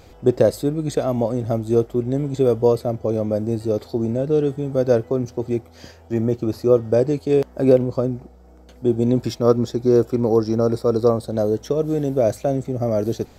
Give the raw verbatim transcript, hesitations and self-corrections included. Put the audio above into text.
به تصویر بکشه، اما این هم زیاد طول نمیکشه و باز هم پایان بندی زیاد خوبی نداره فیلم و در کل میشه گفت یک ریمیک بسیار بده که اگر میخواین ببینیم پیشنهاد میشه که فیلم اورجینال سال هزار و نهصد و نود و چهار ببینید و اصلا این فیلم هم ارزش